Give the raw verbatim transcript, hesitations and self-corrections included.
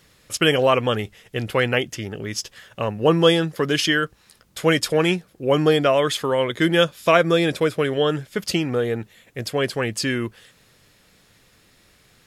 spending a lot of money in twenty nineteen, at least. Um, one million dollars for this year. twenty twenty, one million dollars for Ronald Acuna. five million dollars in twenty twenty-one. fifteen million dollars in twenty twenty-two.